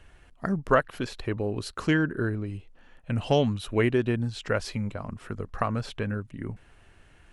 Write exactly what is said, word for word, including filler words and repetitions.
Our breakfast table was cleared early, and Holmes waited in his dressing gown for the promised interview.